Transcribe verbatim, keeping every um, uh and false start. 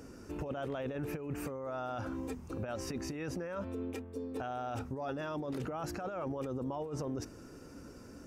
Port Adelaide Enfield for uh, about six years now. Uh, right now I'm on the grass cutter. I'm one of the mowers on the